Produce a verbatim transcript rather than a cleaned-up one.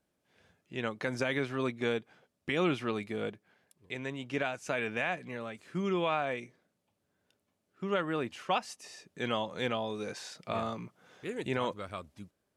You know, Gonzaga's really good. Baylor's really good. And then you get outside of that, and you're like, who do I, who do I really trust in all in all of this? Yeah. Um, we haven't you know, talked about how Duke